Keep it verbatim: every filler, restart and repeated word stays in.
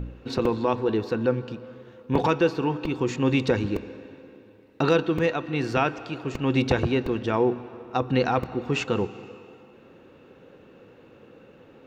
सल्लल्लाहु अलैहि वसल्लम की मुक़द्दस रूह की खुशनुदी चाहिए। अगर तुम्हें अपनी ज़ात की खुशनुदी चाहिए तो जाओ अपने आप को खुश करो।